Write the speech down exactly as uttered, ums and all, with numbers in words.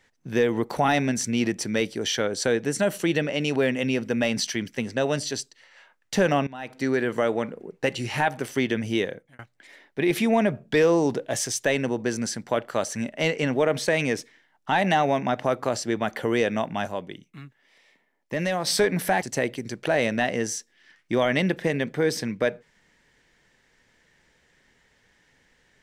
the requirements needed to make your show. So there's no freedom anywhere in any of the mainstream things. No one's just turn on mic, do whatever I want, that you have the freedom here. Yeah. But if you want to build a sustainable business in podcasting, and, and what I'm saying is, I now want my podcast to be my career, not my hobby. Mm. Then there are certain facts to take into play, and that is you are an independent person, but